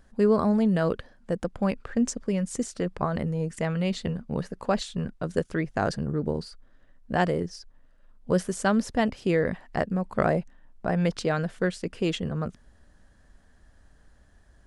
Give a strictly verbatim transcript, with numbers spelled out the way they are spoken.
We will only note that the point principally insisted upon in the examination was the question of the three thousand rubles. That is, was the sum spent here at Mokroe by Mitya on the first occasion a month